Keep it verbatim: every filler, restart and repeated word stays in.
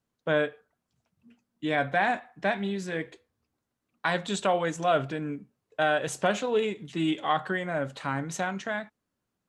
But yeah, that that music I've just always loved, and uh, especially the Ocarina of Time soundtrack.